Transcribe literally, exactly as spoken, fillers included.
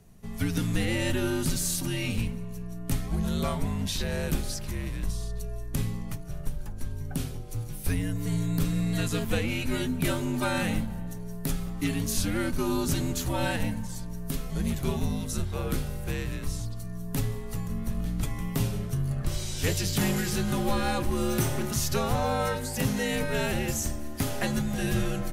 Through the meadows asleep, when long shadows kissed, thin as a vagrant young vine, it encircles and twines, and it holds the heart fast. Catches dreamers in the wildwood with the stars in their eyes and the moon